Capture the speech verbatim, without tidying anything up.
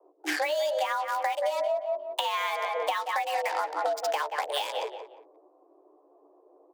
pre-Galfredian and Galfredian or post-Galfredian.